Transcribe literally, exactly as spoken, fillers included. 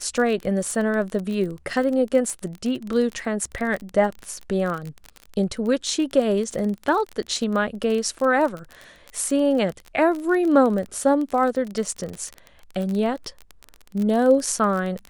straight in the center of the view, cutting against the deep blue transparent depths beyond, into which she gazed and felt that she might gaze forever, seeing at every moment some farther distance, and yet no sign